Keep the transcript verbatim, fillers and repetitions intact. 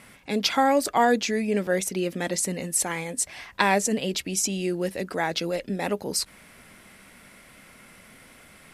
and Charles R. Drew University of Medicine and Science as an H B C U with a graduate medical school.